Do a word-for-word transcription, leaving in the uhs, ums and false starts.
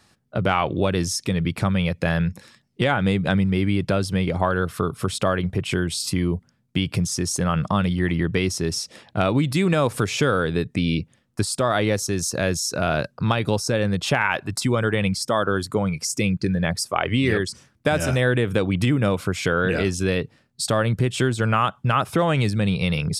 about what is going to be coming at them, yeah, maybe I mean maybe it does make it harder for for starting pitchers to be consistent on on a year to year basis. Uh, we do know for sure that the the start, I guess, is as uh, Michael said in the chat, the two hundred inning starter is going extinct in the next five years. Yep. That's yeah. a narrative that we do know for sure yeah. is that starting pitchers are not not throwing as many innings.